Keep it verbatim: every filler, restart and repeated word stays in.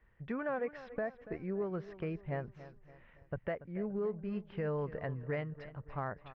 Do not expect that you will escape hence, but that you will be killed and rent apart.